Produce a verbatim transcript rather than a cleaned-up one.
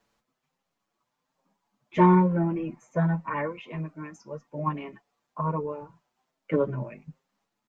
John Looney, son of Irish immigrants, was born in Ottawa, Illinois.